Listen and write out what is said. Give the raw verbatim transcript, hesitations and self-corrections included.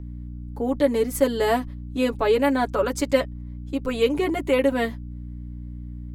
கூட்ட நெரிசல்ல என் பையன நான் தொலைச்சிட்டேன். இப்போ எங்கன்னு தேடுவேன்?